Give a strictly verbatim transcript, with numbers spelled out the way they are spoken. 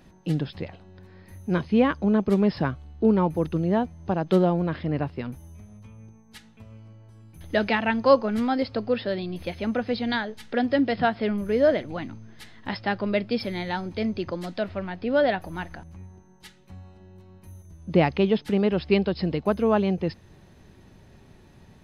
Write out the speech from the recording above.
industrial. Nacía una promesa, una oportunidad para toda una generación. Lo que arrancó con un modesto curso de iniciación profesional, pronto empezó a hacer un ruido del bueno, hasta convertirse en el auténtico motor formativo de la comarca. De aquellos primeros ciento ochenta y cuatro valientes